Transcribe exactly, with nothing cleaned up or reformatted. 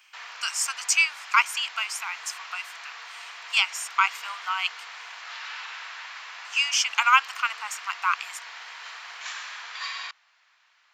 So the two, I see it both sides from both of them. Yes, I feel like you should, and I'm the kind of person like that is,